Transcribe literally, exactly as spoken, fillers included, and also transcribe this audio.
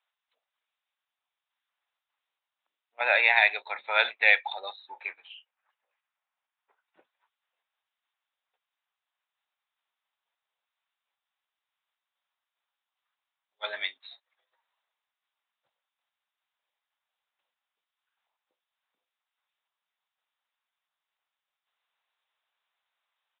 ولا اي حاجة، كارفاغال تعب خلاص وكبر. ولا مندي.